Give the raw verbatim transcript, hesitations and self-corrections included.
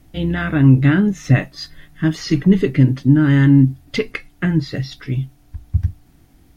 Many Narragansets have significant Nyantic ancestry.